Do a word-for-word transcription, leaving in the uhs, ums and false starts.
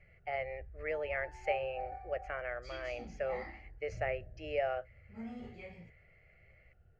and really aren't saying what's on our mind. So this idea